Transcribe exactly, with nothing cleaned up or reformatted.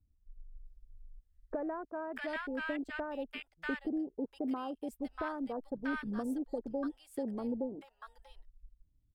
कलाकार ਜਾਂ ਪੇਟੈਂਟ ਧਾਰਕ ਵਿਕਰੀ ਇਸਤੇਮਾਲ ਤੇ ਭੁਗਤਾਨ ਦਾ ਸਬੂਤ ਮੰਗੀ ਸਕਦੇ ਨੇ ਤੇ ਮੰਗਦੇ ਨੇ।